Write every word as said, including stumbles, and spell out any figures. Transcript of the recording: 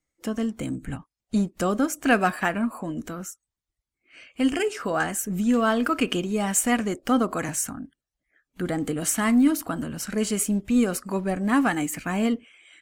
del templo, y todos trabajaron juntos. El rey Joás vio algo que quería hacer de todo corazón. Durante los años, cuando los reyes impíos gobernaban a Israel,